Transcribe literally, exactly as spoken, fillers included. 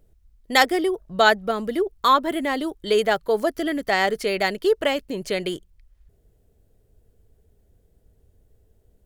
నగలు, బాత్ బాంబులు, ఆభరణాలు లేదా కొవ్వొత్తులను తయారు చేయడానికి ప్రయత్నించండి.